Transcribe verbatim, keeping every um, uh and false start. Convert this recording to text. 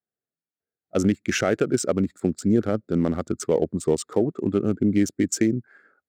Also nicht gescheitert ist, aber nicht funktioniert hat, denn man hatte zwar Open Source Code unter dem G S B zehn,